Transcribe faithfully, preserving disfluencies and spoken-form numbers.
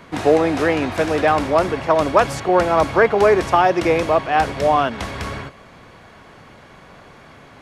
Bowling Green, Findlay down one, but Kellen Wetz scoring on a breakaway to tie the game up at one.